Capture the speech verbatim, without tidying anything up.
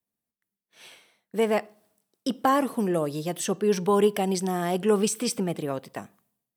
Βέβαια, υπάρχουν λόγοι για τους οποίους μπορεί κανείς να εγκλωβιστεί στη μετριότητα.